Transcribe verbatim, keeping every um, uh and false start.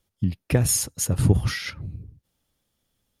Il casse sa fourche.